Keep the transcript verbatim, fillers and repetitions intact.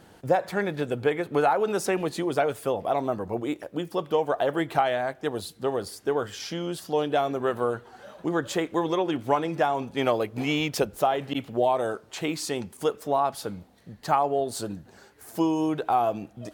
That turned into the biggest. Was I wasn't the same with you? Was I with Philip? I don't remember. But we we flipped over every kayak. There was there was there were shoes flowing down the river. We were cha- we were literally running down, you know, like knee to thigh deep water, chasing flip flops and towels and food. Um,